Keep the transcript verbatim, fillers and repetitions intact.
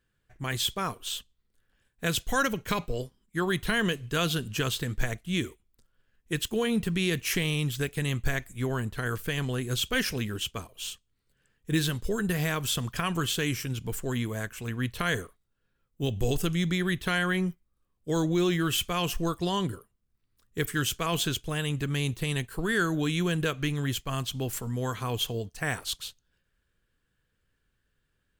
my spouse. As part of a couple, your retirement doesn't just impact you. It's going to be a change that can impact your entire family, especially your spouse. It is important to have some conversations before you actually retire. Will both of you be retiring, or will your spouse work longer? If your spouse is planning to maintain a career, will you end up being responsible for more household tasks?